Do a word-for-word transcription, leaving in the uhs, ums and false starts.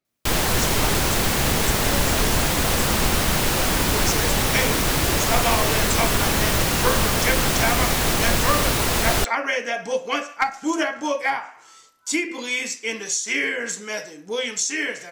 I read that book once. I threw that book out. T believes in the Sears method. William Sears.